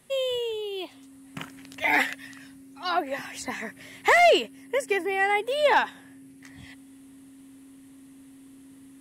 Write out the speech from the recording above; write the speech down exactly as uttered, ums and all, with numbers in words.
Oh gosh, that hurt. Hey, this gives me an idea.